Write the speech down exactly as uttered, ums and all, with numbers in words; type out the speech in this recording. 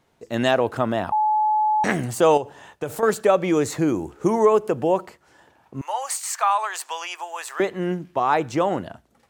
and that'll come out. So the first W is who? Who wrote the book? Most scholars believe it was written by Jonah.